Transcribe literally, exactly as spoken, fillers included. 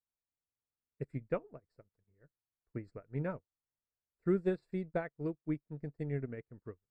If you don't like something here, please let me know. Through this feedback loop, we can continue to make improvements.